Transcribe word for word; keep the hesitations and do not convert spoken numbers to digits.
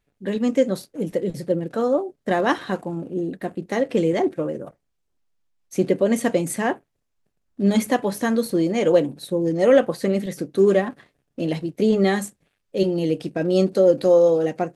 Realmente nos- el, el supermercado trabaja con el capital que le da el proveedor. Si te pones a pensar, no está apostando su dinero. Bueno, su dinero lo apostó en la infraestructura, en las vitrinas, en el equipamiento de toda la parte